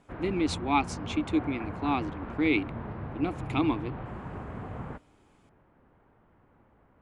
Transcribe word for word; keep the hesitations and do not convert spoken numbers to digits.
Then Miss Watson, she took me in the closet and prayed, but nothing come of it.